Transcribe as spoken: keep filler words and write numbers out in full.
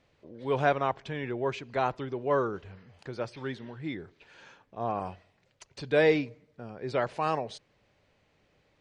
we'll have an opportunity to worship God through the Word, because that's the reason we're here. Uh, today uh, is our final